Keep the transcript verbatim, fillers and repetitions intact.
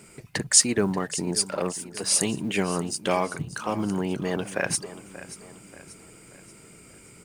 Tuxedo markings of the Saint John's dog commonly manifest.